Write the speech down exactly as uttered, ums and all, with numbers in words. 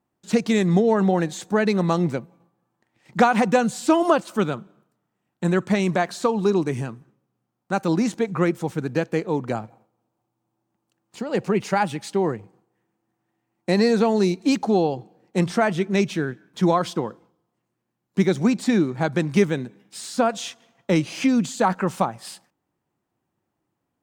taking in more and more, and it's spreading among them. God had done so much for them, and they're paying back so little to him. Not the least bit grateful for the debt they owed God. It's really a pretty tragic story. And it is only equal in tragic nature to our story, because we too have been given such a huge sacrifice